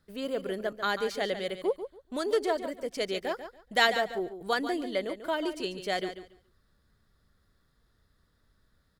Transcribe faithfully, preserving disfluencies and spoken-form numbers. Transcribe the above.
వీర్య బృందం ఆదేశాల మేరకు ముందు జాగ్రత్త చర్యగా దాదాపు వంద ఇళ్లను ఖాళీ చేయించారు.